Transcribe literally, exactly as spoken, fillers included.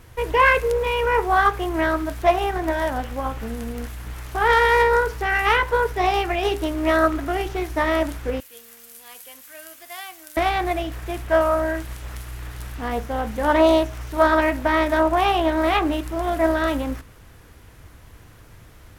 The garden they were walking round the place when I was walking, while Sir Apples they were eating round the bushes I was creeping. I can prove that I'm the man that eats the core. I saw Johnny swallowed by the whale, and he pulled a lion's